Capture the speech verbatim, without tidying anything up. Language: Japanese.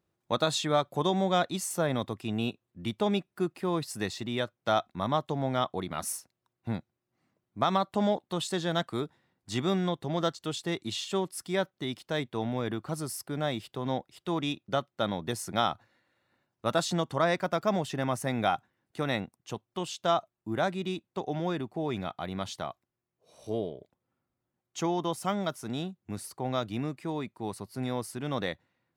私は子供がいっさいの時にリトミック教室で知り合ったママ友がおります。うん。ママ友としてじゃなく、自分の友達として一生付き合っていきたいと思える数少ない人の一人だったのですが、私の捉え方かもしれませんが、去年ちょっとした裏切りと思える行為がありました。ほう。ちょうどさんがつに息子が義務教育を卒業するので、